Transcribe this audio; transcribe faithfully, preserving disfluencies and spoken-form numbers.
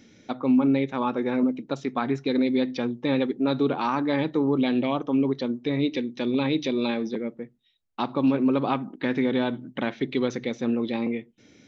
आपका मन नहीं था वहां तक जाने, मैं कितना सिफारिश किया कि नहीं भैया चलते हैं, जब इतना दूर आ गए हैं तो वो लैंडौर तो हम लोग चलते हैं ही, चल, चलना ही चलना है उस जगह पे। आपका मन मतलब आप कहते कि अरे यार ट्रैफिक की वजह से कैसे हम लोग जाएंगे।